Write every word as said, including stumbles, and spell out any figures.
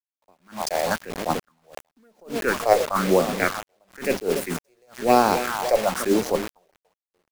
ความมั่นใจและเกิดความกังวลเมื่อคนเกิดความกังวลครับก็จะเกิดสิ่งว่ากำลังซื้อคน